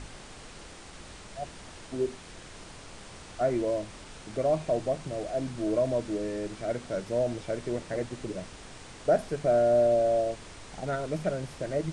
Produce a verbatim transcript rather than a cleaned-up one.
و... ايوه، جراحة وبطنة وقلب ورمد ومش عارف عظام مش عارف ايه والحاجات دي كلها. بس ف انا مثلا السنة دي